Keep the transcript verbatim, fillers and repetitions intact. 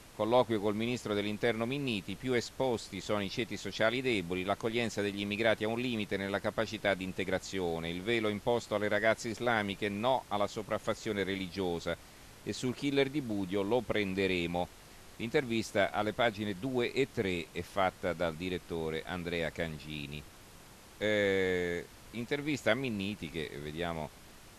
Colloquio col ministro dell'Interno Minniti, più esposti sono i ceti sociali deboli, l'accoglienza degli immigrati ha un limite nella capacità di integrazione, il velo imposto alle ragazze islamiche, no alla sopraffazione religiosa e sul killer di Budio lo prenderemo. L'intervista alle pagine due e tre è fatta dal direttore Andrea Cangini. Eh, intervista a Minniti che vediamo